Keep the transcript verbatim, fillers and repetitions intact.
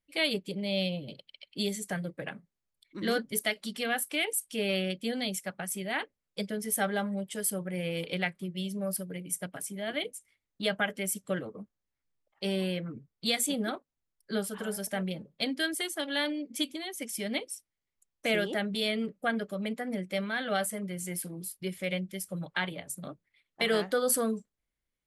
y tiene, y es estandopera. Luego Ujú. está Quique Vázquez, que tiene una discapacidad, entonces habla mucho sobre el activismo, sobre discapacidades, y aparte es psicólogo. Eh, y así, ¿no? Los otros dos Ah, también. Entonces hablan, sí tienen secciones, pero sí. también cuando comentan el tema lo hacen desde sus diferentes como áreas, ¿no? Pero Ajá. todos son